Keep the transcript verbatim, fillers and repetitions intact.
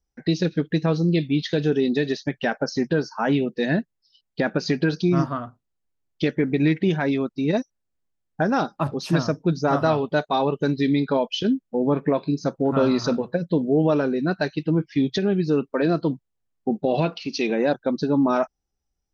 Thirty से fifty thousand के बीच का जो रेंज है जिसमें कैपेसिटर्स हाई होते हैं, कैपेसिटर की हाँ हाँ। कैपेबिलिटी हाई होती है है ना, उसमें अच्छा। सब कुछ हाँ ज्यादा हाँ होता है, पावर कंज्यूमिंग का ऑप्शन, ओवरक्लॉकिंग सपोर्ट हाँ और ये हाँ सब हाँ। होता है, तो वो वाला लेना ताकि तुम्हें फ्यूचर में भी जरूरत पड़े ना तो वो बहुत खींचेगा यार, कम से कम